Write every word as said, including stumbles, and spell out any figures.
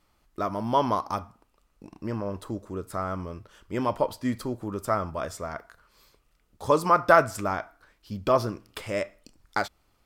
like my mum, I, me and my mum talk all the time, and me and my pops do talk all the time, but it's like, cause my dad's like, he doesn't care. Actually,